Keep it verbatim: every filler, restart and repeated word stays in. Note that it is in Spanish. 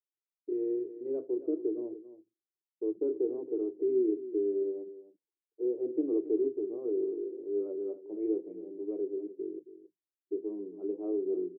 Eh, mira, por suerte no, por suerte no, pero sí, este, eh, entiendo lo que dices, ¿no? De, de, la- de las comidas en, en lugares así que, que son alejados del,